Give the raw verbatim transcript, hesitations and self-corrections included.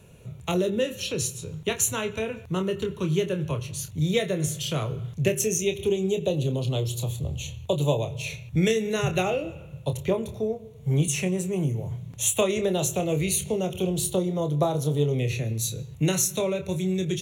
Ale my wszyscy, jak snajper, mamy tylko jeden pocisk, jeden strzał, decyzję, której nie będzie można już cofnąć, odwołać. My nadal od piątku nic się nie zmieniło. Stoimy na stanowisku, na którym stoimy od bardzo wielu miesięcy. Na stole powinny być